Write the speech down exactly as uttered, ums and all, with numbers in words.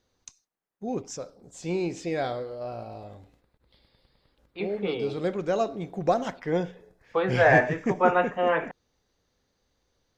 Putz, sim, sim, a, a... Oh, meu Deus, Enfim, eu lembro dela em Kubanacan. pois é, de Kubanacan